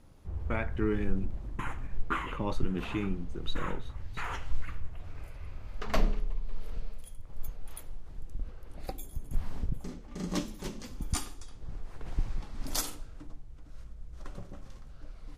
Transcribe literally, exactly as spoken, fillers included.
factor in the cost of the machines themselves.